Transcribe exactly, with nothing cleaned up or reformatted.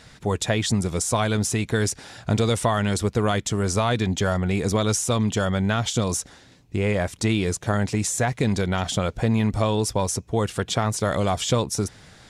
Deportations of asylum seekers and other foreigners with the right to reside in Germany, as well as some German nationals. The A F D is currently second in national opinion polls, while support for Chancellor Olaf Scholz is